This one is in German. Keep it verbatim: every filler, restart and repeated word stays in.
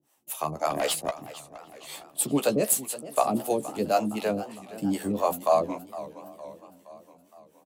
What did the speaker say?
Frage erreichbar. Zu guter Letzt beantworten wir dann wieder die Hörerfragen.